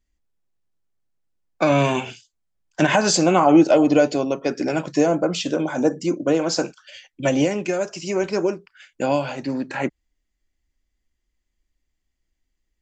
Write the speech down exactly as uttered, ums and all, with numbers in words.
آه انا حاسس ان انا عبيط قوي دلوقتي والله بجد، لان انا كنت دايما بمشي قدام المحلات دي وبلاقي مثلا مليان جرابات كتير، وانا كده بقول يا هدود.